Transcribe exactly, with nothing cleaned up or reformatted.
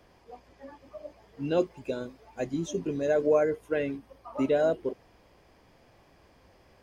Nottingham, allí su primera Warframe tirada por